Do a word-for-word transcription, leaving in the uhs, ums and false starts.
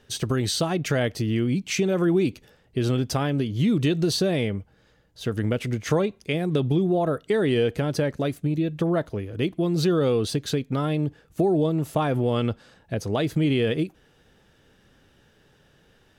to bring Sidetrack to you each and every week. Isn't it time that you did the same? Serving Metro Detroit and the Blue Water area, contact Life Media directly at eight one zero, six eight nine, four one five one. That's Life Media eight